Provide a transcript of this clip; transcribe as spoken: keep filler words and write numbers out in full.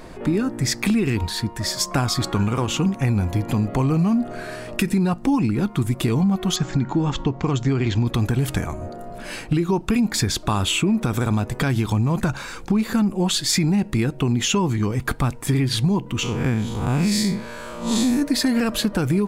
οποία τη σκλήρυνση της στάσης των Ρώσων έναντι των Πολωνών και την απώλεια του δικαιώματος εθνικού αυτοπροσδιορισμού των τελευταίων. Λίγο πριν ξεσπάσουν τα δραματικά γεγονότα που είχαν ως συνέπεια τον ισόβιο εκπατρισμό τους, ε, της έγραψε τα δύο